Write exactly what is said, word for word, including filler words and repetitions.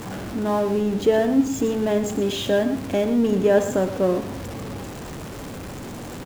Norwegian Seamen's Mission and Media Circle.